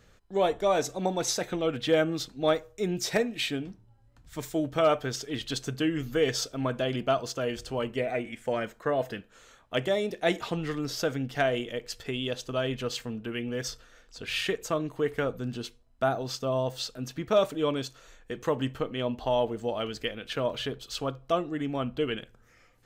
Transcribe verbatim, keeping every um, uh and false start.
Right, guys, I'm on my second load of gems. My intention for full purpose is just to do this and my daily battle staves till I get eighty-five crafting. I gained eight hundred and seven K X P yesterday just from doing this. It's a shit ton quicker than just battle staffs, and to be perfectly honest, it probably put me on par with what I was getting at chart ships, so I don't really mind doing it.